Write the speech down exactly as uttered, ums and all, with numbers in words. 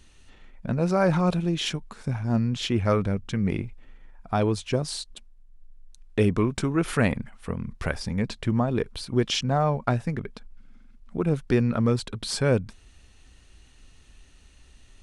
And as I heartily shook the hand she held out to me, I was just able to refrain from pressing it to my lips, which, now I think of it, would have been a most absurd